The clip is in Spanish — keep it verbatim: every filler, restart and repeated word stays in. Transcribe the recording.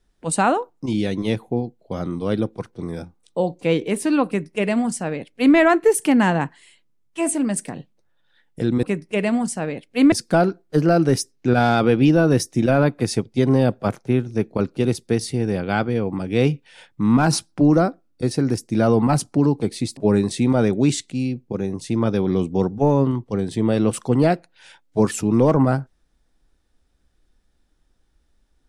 ¿Posado? Y añejo cuando hay la oportunidad. Ok, eso es lo que queremos saber. Primero, antes que nada, ¿qué es el mezcal? El me- que queremos saber. Primero, mezcal es la, des- la bebida destilada que se obtiene a partir de cualquier especie de agave o maguey. Más pura, es el destilado más puro que existe, por encima de whisky, por encima de los Borbón, por encima de los coñac, por su norma